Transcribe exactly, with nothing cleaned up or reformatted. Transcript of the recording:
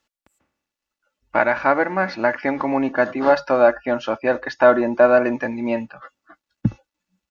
Para Habermas, la acción comunicativa es toda acción social que está orientada al entendimiento.